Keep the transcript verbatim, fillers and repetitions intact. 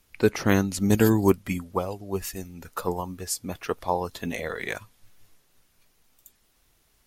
The transmitter would be well within the Columbus metropolitan area.